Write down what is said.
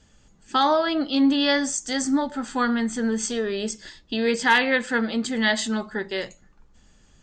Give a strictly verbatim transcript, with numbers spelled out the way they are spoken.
Following India's dismal performance in the series, he retired from international cricket.